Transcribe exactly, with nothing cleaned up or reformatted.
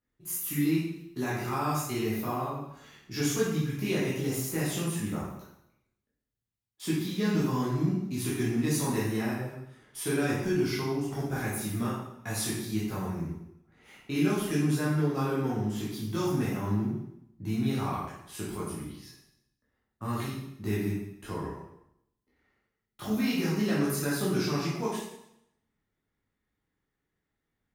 Intitulé La grâce et l'effort, je souhaite débuter avec la citation suivante. Ce qu'il y a devant nous et ce que nous laissons derrière, cela est peu de choses comparativement à ce qui est en nous. Et lorsque nous amenons dans le monde ce qui dormait en nous, des miracles se produisent. Henry David Thoreau. Trouver et garder la motivation de changer quoi que ce soit